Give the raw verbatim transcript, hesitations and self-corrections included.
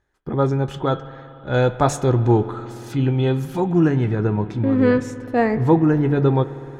Wprowadza na przykład e, Pastor Bóg w filmie w ogóle nie wiadomo kim on mm-hmm, jest. Tak. W ogóle nie wiadomo